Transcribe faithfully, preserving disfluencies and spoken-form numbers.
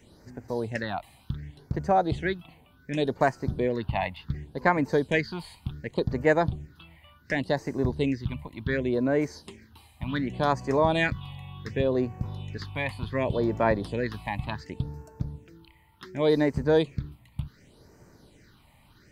before we head out. To tie this rig, you'll need a plastic burley cage. They come in two pieces, they clip together. Fantastic little things, you can put your burley in these, and when you cast your line out, the burley disperses right where your bait is, so these are fantastic. Now all you need to do,